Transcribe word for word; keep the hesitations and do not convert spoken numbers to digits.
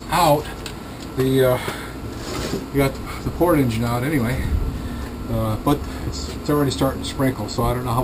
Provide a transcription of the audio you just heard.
out. The uh, you got the port engine out anyway, uh, but it's, it's already starting to sprinkle, so I don't know how